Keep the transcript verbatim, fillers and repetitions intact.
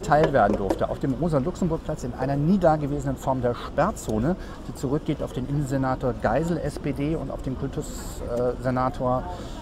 geteilt werden durfte, auf dem Rosa-Luxemburg-Platz in einer nie dagewesenen Form der Sperrzone, die zurückgeht auf den Innensenator Geisel, S P D, und auf den Kultussenator